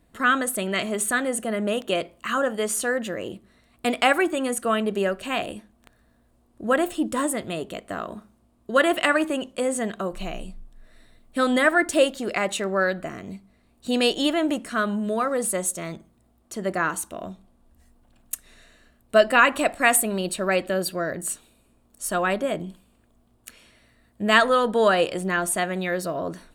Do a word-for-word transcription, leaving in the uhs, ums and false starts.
promising that his son is going to make it out of this surgery and everything is going to be okay. What if he doesn't make it, though? What if everything isn't okay? He'll never take you at your word then. He may even become more resistant to the gospel. But God kept pressing me to write those words, so I did. That little boy is now seven years old,